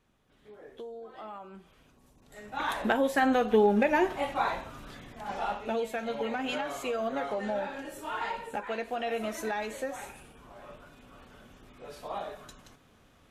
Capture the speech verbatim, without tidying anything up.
Tú um, vas usando tu, ¿verdad? Vas usando tu imaginación de cómo la puedes poner en slices.